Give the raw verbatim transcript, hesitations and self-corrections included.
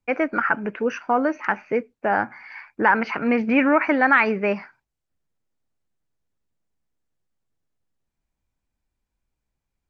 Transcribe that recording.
فاتت ما حبيتهوش خالص، حسيت آه، لا، مش مش دي الروح اللي انا عايزاها.